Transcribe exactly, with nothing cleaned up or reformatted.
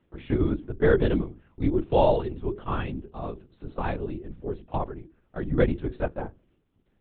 for shoes, the bare minimum, we would fall into a kind of societally enforced poverty. Are you ready to accept that?